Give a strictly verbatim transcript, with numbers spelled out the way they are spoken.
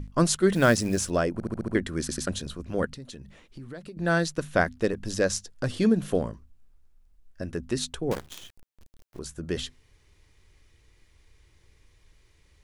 On scrutinizing this light weird to his assumptions with more attention, he recognized the fact that it possessed a human form, and that this torch was the bishop.